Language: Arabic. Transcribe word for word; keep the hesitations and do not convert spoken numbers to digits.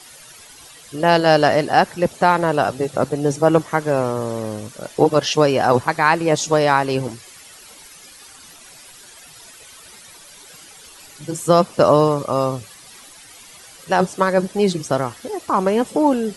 لا لا لا، الاكل بتاعنا لا بيبقى بالنسبه لهم حاجه اوفر شويه او حاجه عاليه شويه عليهم. بالظبط اه اه. لا بس ما عجبتنيش بصراحه، هي طعميه فول.